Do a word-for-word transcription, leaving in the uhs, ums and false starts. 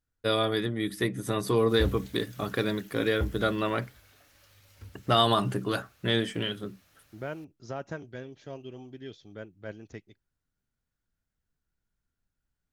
Devam edip yüksek lisansı orada yapıp bir akademik kariyer planlamak daha mantıklı. Ne düşünüyorsun? Ben zaten benim şu an durumumu biliyorsun. Ben Berlin Teknik